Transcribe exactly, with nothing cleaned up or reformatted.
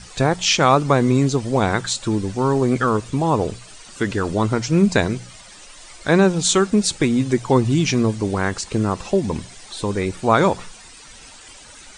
Attach shot by means of wax to the whirling Earth model, figure one hundred ten, and at a certain speed the cohesion of the wax cannot hold them, so they fly off.